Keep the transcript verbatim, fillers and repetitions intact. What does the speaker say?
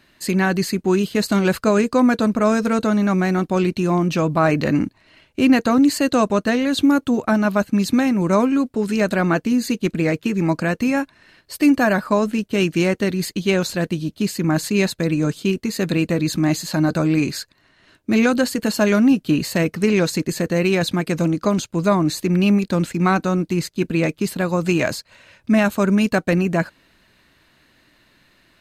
Συνάντηση που είχε στον Λευκό Οίκο με τον πρόεδρο των Ηνωμένων Πολιτειών Τζο Μπάιντεν. Είναι, τόνισε, το αποτέλεσμα του αναβαθμισμένου ρόλου που διαδραματίζει η Κυπριακή Δημοκρατία στην ταραχώδη και ιδιαίτερης γεωστρατηγικής σημασίας περιοχή της ευρύτερης Μέσης Ανατολής. Μιλώντας στη Θεσσαλονίκη σε εκδήλωση της Εταιρείας Μακεδονικών Σπουδών στη μνήμη των θυμάτων της Κυπριακής Τραγωδίας με αφορμή τα πενήντα